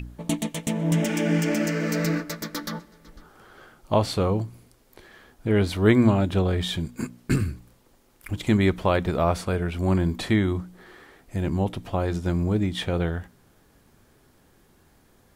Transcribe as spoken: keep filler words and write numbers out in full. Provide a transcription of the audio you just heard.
Also, there is ring modulation, which can be applied to the oscillators one and two, and it multiplies them with each other